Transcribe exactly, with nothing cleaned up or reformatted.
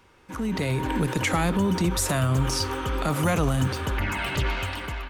Date with the tribal deep sounds of Redolent.